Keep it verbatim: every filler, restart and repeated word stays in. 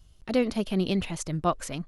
I don't take any interest in boxing.